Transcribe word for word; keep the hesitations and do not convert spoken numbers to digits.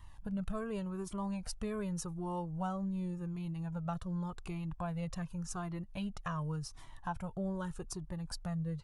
But Napoleon, with his long experience of war, well knew the meaning of a battle not gained by the attacking side in eight hours, after all efforts had been expended.